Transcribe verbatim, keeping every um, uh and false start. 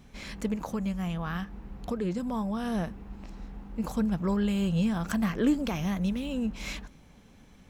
จะเป็นคนยังไงวะคนอื่นจะมองว่าเป็นคนแบบโลเลอย่างนี้เหรอขนาดเรื่องใหญ่ขนาดนี้ไม่